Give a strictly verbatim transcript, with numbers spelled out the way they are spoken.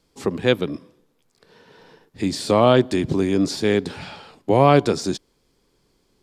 from heaven. He sighed deeply and said, "Why does this